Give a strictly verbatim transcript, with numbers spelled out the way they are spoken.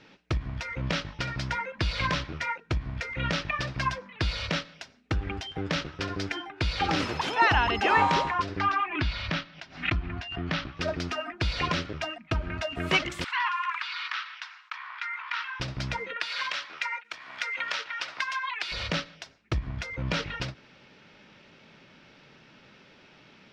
That ought to do it. Six.